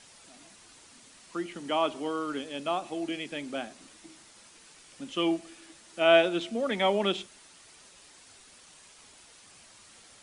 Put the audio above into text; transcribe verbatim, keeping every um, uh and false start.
preach from God's Word and not hold anything back. And so uh, this morning I want us